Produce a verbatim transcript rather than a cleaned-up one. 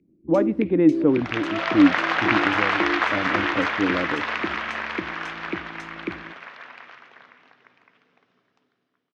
Why do you think it is so important to keep resilient um, on a personal level?